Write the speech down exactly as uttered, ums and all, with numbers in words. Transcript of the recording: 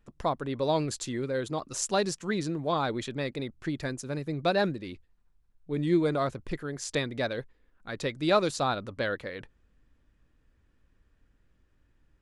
The property belongs to you. There is not the slightest reason why we should make any pretense of anything but enmity. When you and Arthur Pickering stand together, I take the other side of the barricade.